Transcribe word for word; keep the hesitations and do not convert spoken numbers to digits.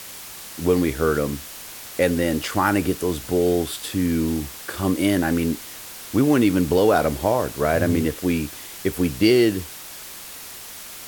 when we herd them, and then trying to get those bulls to come in. I mean, we wouldn't even blow at them hard, right? Mm-hmm. I mean, if we if we did